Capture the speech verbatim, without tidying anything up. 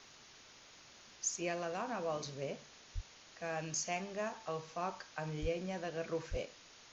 Si a la dona vols bé, que encenga el foc amb llenya de garrofer.